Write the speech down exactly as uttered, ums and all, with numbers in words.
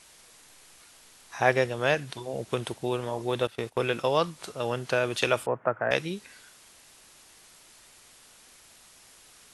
حاجة جماد ممكن تكون موجودة في كل الأوض أو أنت بتشيلها في أوضتك عادي.